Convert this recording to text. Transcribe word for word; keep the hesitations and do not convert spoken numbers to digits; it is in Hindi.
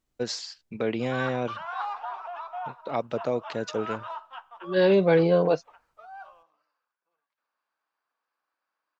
बस बढ़िया है यार। तो आप बताओ क्या चल रहा है। मैं भी बढ़िया हूँ बस।